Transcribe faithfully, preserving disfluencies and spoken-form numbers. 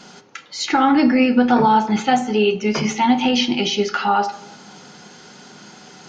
Strong agreed with the law's necessity due to sanitation issues caused